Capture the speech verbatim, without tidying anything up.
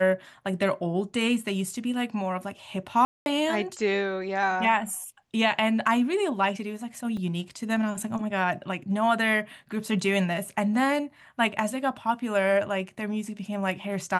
like their old days. They used to be like more of like hip hop band. I do, yeah. Yes. Yeah, and I really liked it. It was like so unique to them, and I was like, oh my God, like no other groups are doing this. And then like as they got popular, like their music became like hairstyle